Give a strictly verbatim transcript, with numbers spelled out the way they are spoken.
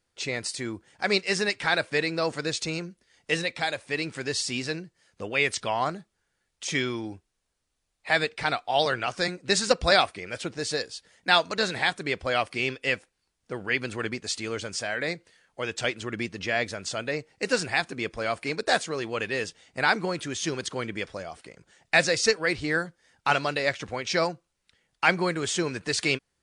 chance to, I mean, isn't it kind of fitting though for this team? Isn't it kind of fitting for this season, the way it's gone, to have it kind of all or nothing? This is a playoff game. That's what this is. Now, it doesn't have to be a playoff game if the Ravens were to beat the Steelers on Saturday or the Titans were to beat the Jags on Sunday. It doesn't have to be a playoff game, but that's really what it is. And I'm going to assume it's going to be a playoff game. As I sit right here on a Monday Extra Point show, I'm going to assume that this game